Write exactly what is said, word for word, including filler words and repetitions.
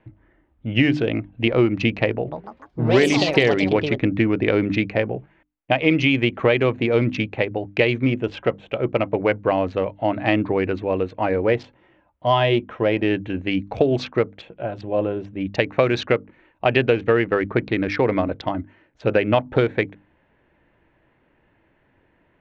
using the O M G cable. Really scary what you can do with the O M G cable. Now, M G, the creator of the O M G cable, gave me the scripts to open up a web browser on Android as well as iOS. I created the call script as well as the take photo script. I did those very, very quickly in a short amount of time, so they're not perfect.